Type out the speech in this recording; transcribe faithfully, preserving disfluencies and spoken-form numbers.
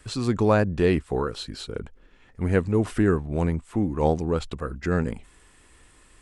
"This is a glad day for us," he said, "and we have no fear of wanting food all the rest of our journey."